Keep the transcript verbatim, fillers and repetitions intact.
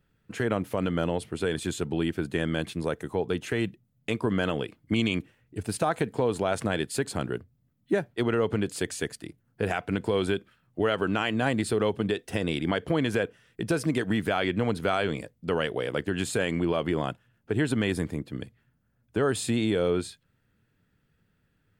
trade on fundamentals per se. It's just a belief, as Dan mentions, like a cult. They trade incrementally, meaning if the stock had closed last night at six hundred, yeah, it would have opened at six sixty. It happened to close it wherever, nine ninety, so it opened at ten eighty. My point is that it doesn't get revalued. No one's valuing it the right way. Like they're just saying, we love Elon. But here's the amazing thing to me. There are C E Os